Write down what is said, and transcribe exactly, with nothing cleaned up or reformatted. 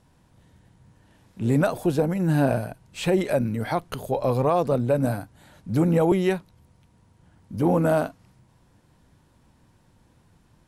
لنأخذ منها شيئا يحقق أغراضا لنا دنيوية دون